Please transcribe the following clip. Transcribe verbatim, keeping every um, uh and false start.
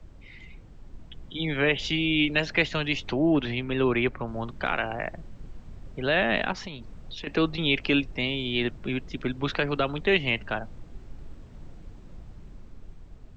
Investe nessa questão de estudos e melhoria para o mundo, cara. É, ele é assim, você ter o dinheiro que ele tem e ele, e, tipo, ele busca ajudar muita gente, cara.